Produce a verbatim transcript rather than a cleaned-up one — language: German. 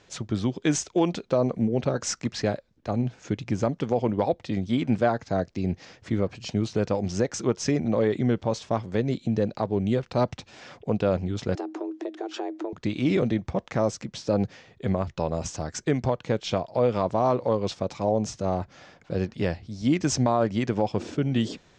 zu Besuch ist. Und dann montags gibt es ja dann für die gesamte Woche und überhaupt jeden Werktag den Fever Pitch Newsletter um sechs Uhr zehn in euer E-Mail-Postfach, wenn ihr ihn denn abonniert habt, unter newsletter punkt petgottschalk punkt de, und den Podcast gibt es dann immer donnerstags im Podcatcher eurer Wahl, eures Vertrauens. Da werdet ihr jedes Mal, jede Woche fündig